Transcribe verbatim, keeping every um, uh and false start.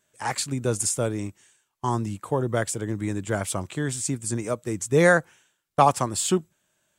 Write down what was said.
actually does the studying on the quarterbacks that are going to be in the draft. So I'm curious to see if there's any updates there. Thoughts on the Super